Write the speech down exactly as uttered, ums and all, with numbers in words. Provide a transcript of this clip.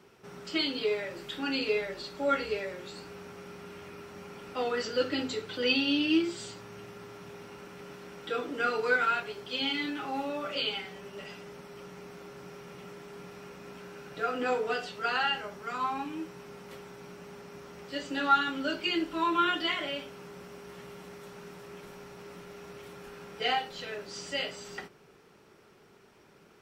ten years, twenty years, forty years. Always looking to please. Don't know where I begin or end. Don't know what's right or wrong. Just know I'm looking for my daddy. Dad chose sis.